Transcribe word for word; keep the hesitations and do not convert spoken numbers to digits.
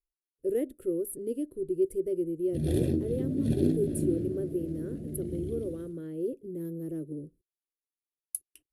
Red Cross nĩ gĩkundi gĩteithagĩrĩria andũ arĩa mahutĩtio nĩ mathĩna ta mũihũro wa maĩ na ng'aragu.